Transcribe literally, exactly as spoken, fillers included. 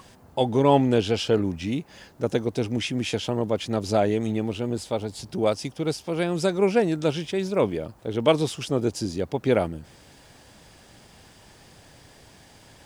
ogromne rzesze ludzi, dlatego też musimy się szanować nawzajem i nie możemy stwarzać sytuacji, które stwarzają zagrożenie dla życia i zdrowia. Także bardzo słuszna decyzja, popieramy.